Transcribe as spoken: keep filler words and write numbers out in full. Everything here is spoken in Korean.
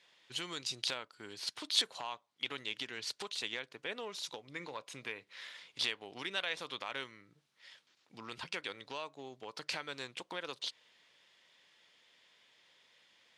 요즘은 진짜 그 스포츠 과학 이런 얘기를 스포츠 얘기할 때 빼놓을 수가 없는 것 같은데 이제 뭐 우리나라에서도 나름 물론 합격 연구하고 뭐 어떻게 하면은 조금이라도